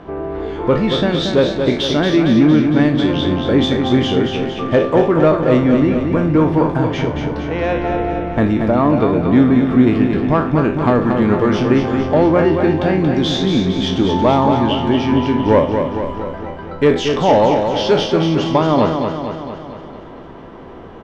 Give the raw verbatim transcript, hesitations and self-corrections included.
But he sensed that exciting new advances in basic research had opened up a unique window for action. And he found that a newly created department at Harvard University already contained the seeds to allow his vision to grow. It's called systems biology.